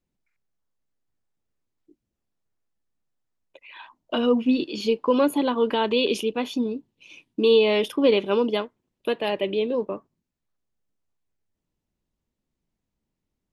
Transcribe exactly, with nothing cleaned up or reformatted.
Euh, oui, j'ai commencé à la regarder et je l'ai pas finie, mais euh, je trouve elle est vraiment bien. Toi, t'as t'as bien aimé ou pas?